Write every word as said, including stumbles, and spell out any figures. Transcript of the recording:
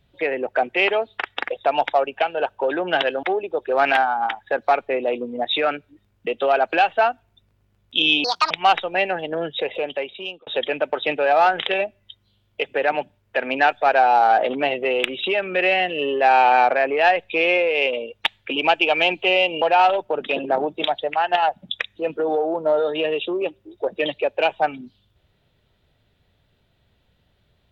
de los canteros. Estamos fabricando las columnas de lo público que van a ser parte de la iluminación de toda la plaza. Y estamos más o menos en un sesenta y cinco, setenta por ciento de avance. Esperamos terminar para el mes de diciembre. La realidad es que climáticamente mejorado, porque en las últimas semanas siempre hubo uno o dos días de lluvia, cuestiones que atrasan